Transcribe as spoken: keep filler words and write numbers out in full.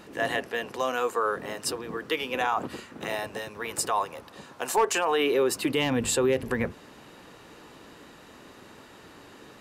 that had been blown over, and so we were digging it out and then reinstalling it. Unfortunately, it was too damaged, so we had to bring it